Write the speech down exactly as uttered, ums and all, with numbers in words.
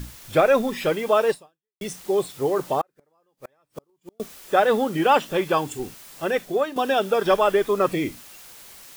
જ્યારે હું શનિવારે સાંજે ઈસ્ટ કોસ્ટ રોડ પાર કરવાનો પ્રયાસ કરું છું ત્યારે હું નિરાશ થઈ જાઉં છું અને કોઈ મને અંદર જવા દેતું નથી.